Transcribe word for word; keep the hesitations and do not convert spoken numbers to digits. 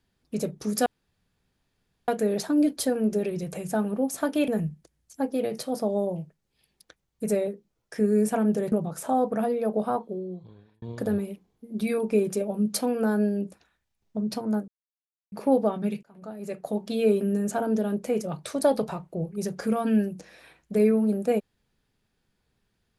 이제 부자들 상류층들을 이제 대상으로 사기는 사기를 쳐서 이제 그 사람들로 막 사업을 하려고 하고 음, 그다음에 뉴욕에 이제 엄청난 엄청난 뱅크 오브 아메리카인가 이제 거기에 있는 사람들한테 이제 막 투자도 받고 이제 그런 내용인데